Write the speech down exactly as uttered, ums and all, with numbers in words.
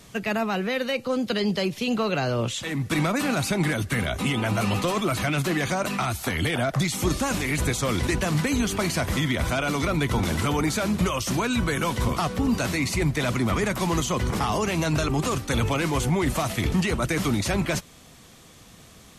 Cará Valverde con treinta y cinco grados. En primavera la sangre altera y en Andalmotor las ganas de viajar acelera. Disfrutad de este sol, de tan bellos paisajes y viajar a lo grande con el nuevo Nissan nos vuelve locos. Apúntate y siente la primavera como nosotros. Ahora en Andalmotor te lo ponemos muy fácil. Llévate tu Nissan Qashqai